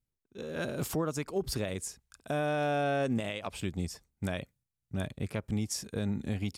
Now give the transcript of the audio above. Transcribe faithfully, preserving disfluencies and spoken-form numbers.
uh, voordat ik optreed? Uh, nee, absoluut niet. Nee, nee, ik heb niet een, een